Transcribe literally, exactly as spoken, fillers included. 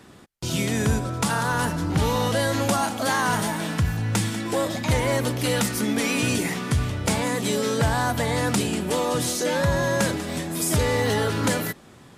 You are more than what life will ever give to me, and your love and devotion set me